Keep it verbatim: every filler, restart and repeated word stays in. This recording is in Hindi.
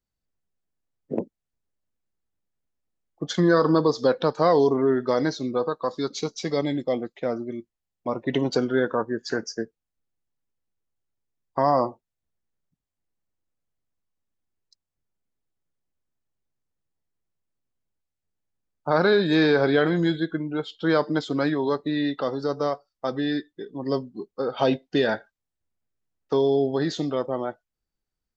कुछ नहीं यार, मैं बस बैठा था और गाने सुन रहा था। काफी अच्छे अच्छे गाने निकाल रखे हैं आजकल। मार्केट में चल रहे हैं काफी अच्छे अच्छे। हाँ। अरे ये हरियाणवी म्यूजिक इंडस्ट्री आपने सुना ही होगा कि काफी ज्यादा अभी मतलब हाइप पे है। तो वही सुन रहा था मैं।